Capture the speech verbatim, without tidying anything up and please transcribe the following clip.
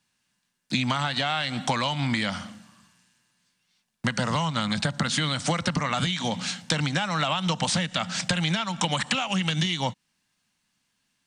y más allá en Colombia. Me perdonan, esta expresión es fuerte, pero la digo. Terminaron lavando posetas, terminaron como esclavos y mendigos.